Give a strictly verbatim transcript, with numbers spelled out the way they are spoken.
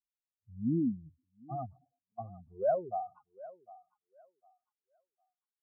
You are umbrella.